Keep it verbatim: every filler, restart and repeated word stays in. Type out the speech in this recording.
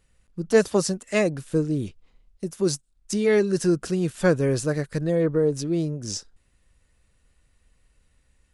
But that wasn't egg, Philly. It was dear little clean feathers like a canary bird's wings.